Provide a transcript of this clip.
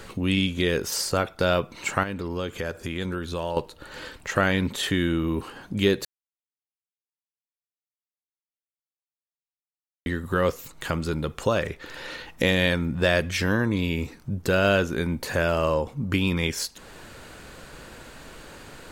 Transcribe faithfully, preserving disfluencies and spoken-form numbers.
we get sucked up trying to look at the end result, trying to get your growth comes into play. And that journey does entail being a